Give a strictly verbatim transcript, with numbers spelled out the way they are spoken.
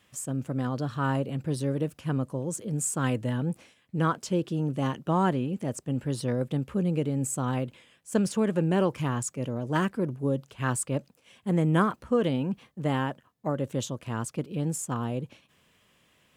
some formaldehyde and preservative chemicals inside them, not taking that body that's been preserved and putting it inside some sort of a metal casket or a lacquered wood casket, and then not putting that artificial casket inside.